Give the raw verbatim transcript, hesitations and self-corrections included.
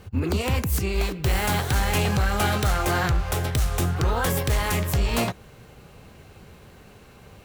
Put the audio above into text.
Мне тебя, ай, мало-мало, просто